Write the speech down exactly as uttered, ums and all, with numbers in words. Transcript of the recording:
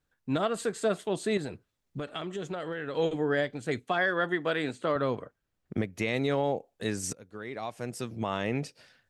Not a successful season, but I'm just not ready to overreact and say fire everybody and start over. McDaniel is a great offensive mind.